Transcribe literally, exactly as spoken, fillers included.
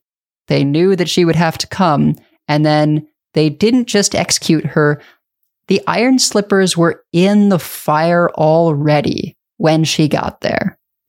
They knew that she would have to come, and then they didn't just execute her. The iron slippers were in the fire already when she got there.